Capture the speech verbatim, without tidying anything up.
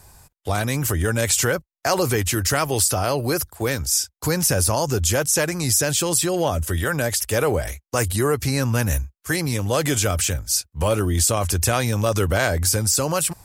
Planning for your next trip? Elevate your travel style with Quince. Quince has all the jet-setting essentials you'll want for your next getaway, like European linen, premium luggage options, buttery soft Italian leather bags, and so much more.